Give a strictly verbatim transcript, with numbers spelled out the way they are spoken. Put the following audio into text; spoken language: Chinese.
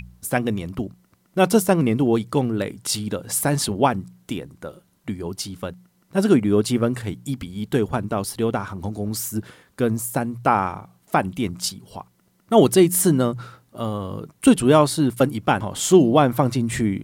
三个年度，那这三个年度我一共累积了三十万点的旅游积分。那这个旅游积分可以一比一兑换到十六大航空公司跟三大饭店计划。那我这一次呢，呃，最主要是分一半，十五万放进去